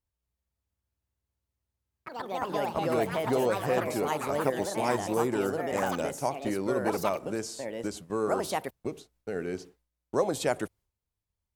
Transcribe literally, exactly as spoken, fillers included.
Go ahead, go ahead to a couple slides later and uh, talk to you a little bit about this, this verse. Romans chapter. Whoops, there it is. Romans chapter